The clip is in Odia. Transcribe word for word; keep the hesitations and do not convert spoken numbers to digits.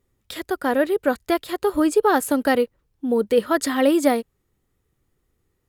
ସାକ୍ଷାତକାରରେ ପ୍ରତ୍ୟାଖ୍ୟାତ ହୋଇଯିବା ଆଶଙ୍କାରେ ମୋ ଦେହ ଝାଳେଇ ଯାଏ।